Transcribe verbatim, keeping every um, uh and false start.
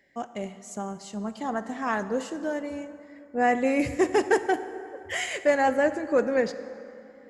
با احساس. شما که البته هر دوشو دارین، ولی به نظرتون کدومش